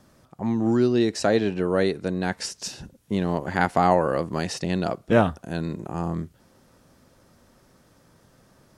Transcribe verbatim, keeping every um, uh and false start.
I'm really excited to write the next, you know, half hour of my stand-up. Yeah. And, um,